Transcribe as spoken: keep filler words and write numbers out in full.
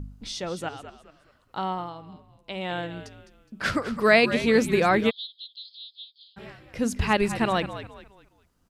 shows up. Um, and G- Greg hears the argument because Patty's kind of like